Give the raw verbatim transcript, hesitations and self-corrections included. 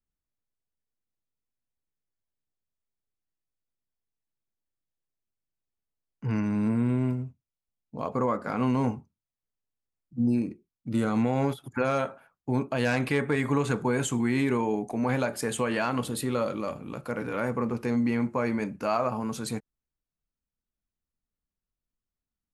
Mm, guau, pero bacano, ¿no? Y, digamos, o sea, un- allá en qué vehículo se puede subir o cómo es el acceso allá. No sé si la- la- las carreteras de pronto estén bien pavimentadas o no sé si...